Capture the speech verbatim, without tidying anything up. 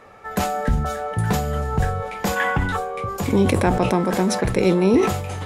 Ini kita potong-potong seperti ini.